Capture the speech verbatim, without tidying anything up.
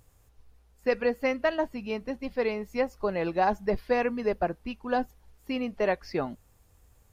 Se presentan las siguientes diferencias con el gas de Fermi de partículas sin interacción.